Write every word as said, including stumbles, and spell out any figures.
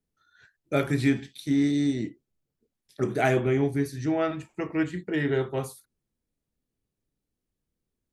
Eu acredito que eu, ah, eu ganho um visto de um ano de procura de emprego. Aí eu posso